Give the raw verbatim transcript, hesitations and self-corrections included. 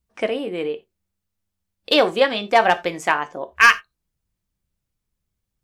credere. E ovviamente avrà pensato, ah,